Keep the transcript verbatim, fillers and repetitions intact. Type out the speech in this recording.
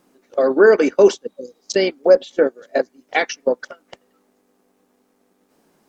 are rarely hosted by the same web server as the actual content.